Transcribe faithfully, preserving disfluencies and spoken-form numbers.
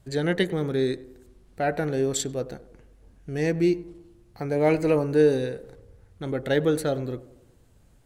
Genetic memory பேட்டர்னில் யோசித்து பார்த்தேன். மேபி அந்த காலத்தில் வந்து நம்ம ட்ரைபல்ஸாக இருந்திருக்